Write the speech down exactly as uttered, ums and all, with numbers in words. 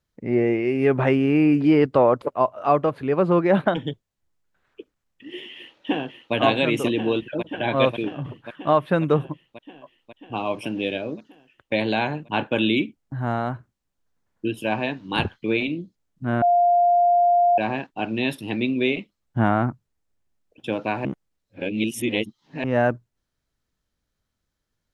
ये ये भाई, ये तो आउट ऑफ सिलेबस हो गया। पटाखा ऑप्शन दो। इसीलिए बोलते हो पटाखा तू। ऑप्शन दो। हाँ ऑप्शन दे रहा हूँ। पहला है हार्पर ली। हाँ। दूसरा है मार्क ट्वेन। हाँ। तीसरा है अर्नेस्ट हेमिंगवे। हाँ। चौथा है निल्सी। यार